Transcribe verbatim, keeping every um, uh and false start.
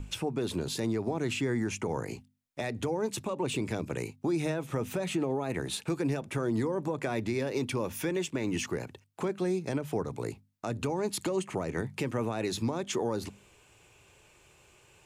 successful business and you want to share your story. At Dorrance Publishing Company, we have professional writers who can help turn your book idea into a finished manuscript quickly and affordably. A Dorrance ghostwriter can provide as much or as